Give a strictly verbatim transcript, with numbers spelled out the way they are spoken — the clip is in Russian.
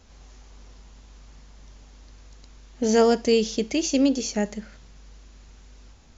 золотые хиты семидесятых